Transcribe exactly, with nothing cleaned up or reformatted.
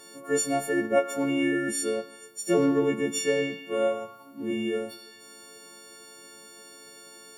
Chris and I stayed about twenty years, uh, still in really good shape. Uh, we, uh,